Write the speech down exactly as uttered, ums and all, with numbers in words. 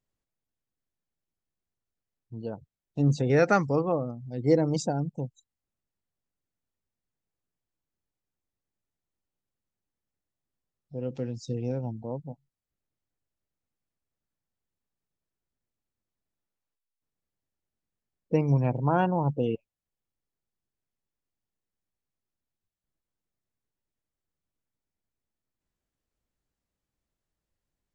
Ya. Enseguida tampoco, hay que ir a misa antes. Pero, pero enseguida tampoco. Tengo un hermano ateo.